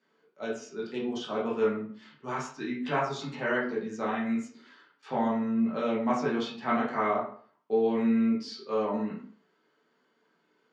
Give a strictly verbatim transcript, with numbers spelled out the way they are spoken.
als, äh, Drehbuchschreiberin. Du hast die klassischen Character Designs von, äh, Masayoshi Tanaka und, ähm